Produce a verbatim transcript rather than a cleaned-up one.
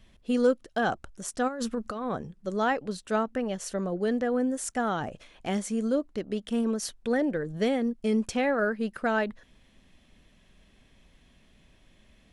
He looked up. The stars were gone. The light was dropping as from a window in the sky. As he looked, it became a splendor. Then, in terror, he cried,